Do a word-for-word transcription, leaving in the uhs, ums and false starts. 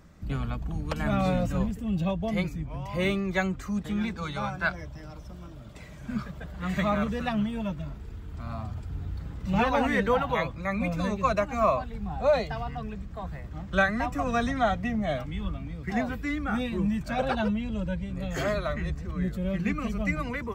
Yo là pu cái làm gì rồi? Theng theng yang thu chim lít rồi rồi ta. Ang karu dia lang miu lah ta. Ah. Ngai lang miu do lo bo. Lang miu thu ko dak ko. Oi. Tawan long lebih kok he. Lang miu thu kali mah dim he. Miu lang miu. Film setim ah. Ni ni cara lang miu lo dak ni. Cara lang miu thu. Film setim long lebih